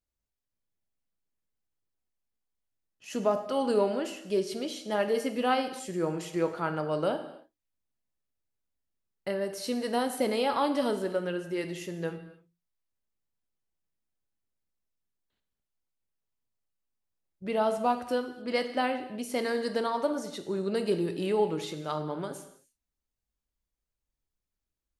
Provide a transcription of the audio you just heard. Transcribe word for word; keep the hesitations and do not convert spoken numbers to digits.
Şubat'ta oluyormuş, geçmiş. Neredeyse bir ay sürüyormuş Rio Karnavalı. Evet, şimdiden seneye anca hazırlanırız diye düşündüm. Biraz baktım, biletler bir sene önceden aldığımız için uyguna geliyor. İyi olur şimdi almamız.